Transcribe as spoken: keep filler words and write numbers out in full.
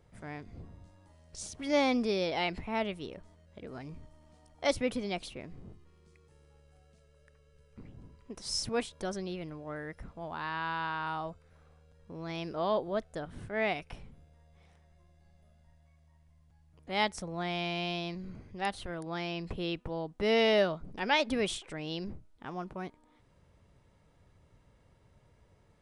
Front. Splendid! I am proud of you, little one. Let's move to the next room. The switch doesn't even work. Wow. Lame. Oh, what the frick? That's lame. That's for lame people. Boo! I might do a stream at one point.